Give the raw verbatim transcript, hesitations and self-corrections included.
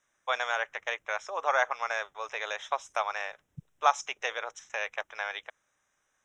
বয় নামে আরেকটা ক্যারেক্টার আছে, ও ধরো এখন মানে বলতে গেলে সস্তা, মানে প্লাস্টিক টাইপের হচ্ছে ক্যাপ্টেন আমেরিকা।